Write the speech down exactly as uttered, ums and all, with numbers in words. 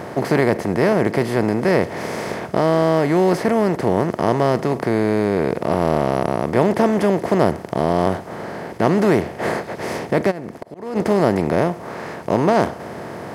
목소리 같은데요. 이렇게 해주셨는데, 어, 요 새로운 톤, 아마도 그, 어, 명탐정 코난, 어, 남도일. 약간 그런 톤 아닌가요? 엄마!